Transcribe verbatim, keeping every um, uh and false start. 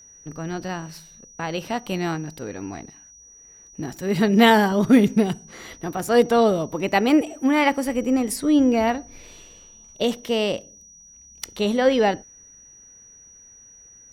con otras parejas que no, no estuvieron buenas. No estuvieron nada buenas. Nos pasó de todo. Porque también una de las cosas que tiene el swinger es que, que es lo divertido.